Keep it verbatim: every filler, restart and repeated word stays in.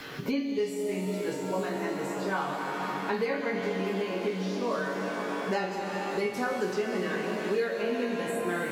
did this thing to this woman and this child, and they're going to be making sure that they tell the Gemini, we're ending this marriage.